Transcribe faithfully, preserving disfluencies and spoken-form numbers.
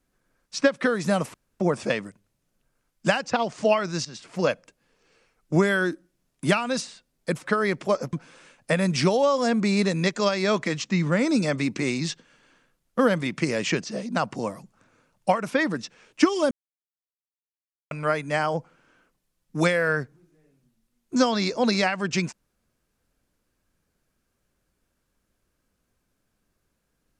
Steph Curry's now the fourth favorite. That's how far this is flipped. Where Giannis and Curry and then Joel Embiid and Nikola Jokic, the reigning M V Ps, or M V P, I should say, not plural, are the favorites. Joel Embiid right now where he's only, only averaging